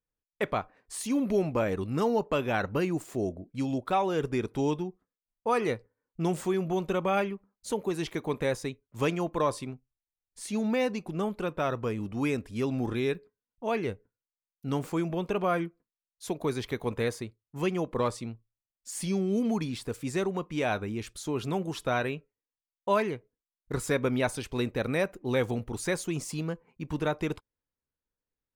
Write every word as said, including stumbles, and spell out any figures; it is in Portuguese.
Epá, se um bombeiro não apagar bem o fogo e o local arder todo, olha, não foi um bom trabalho, são coisas que acontecem, venha ao próximo. Se um médico não tratar bem o doente e ele morrer, olha, não foi um bom trabalho, são coisas que acontecem, venha ao próximo. Se um humorista fizer uma piada e as pessoas não gostarem, olha, recebe ameaças pela internet, leva um processo em cima e poderá ter